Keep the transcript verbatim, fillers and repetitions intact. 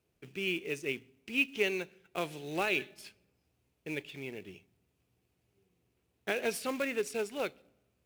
to be is a beacon of light in the community. As somebody that says, look,